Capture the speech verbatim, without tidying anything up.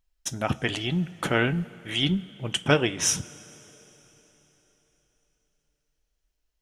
Nach Berlin, Köln, Wien und Paris.